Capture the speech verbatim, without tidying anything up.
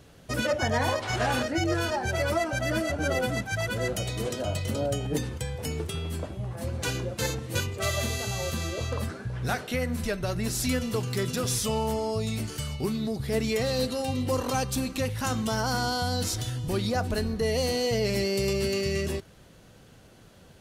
Thế phải đấy. Xin nữa, cảm ơn. La gente anda diciendo que yo soy un mujeriego, un borracho y que jamás voy a aprender.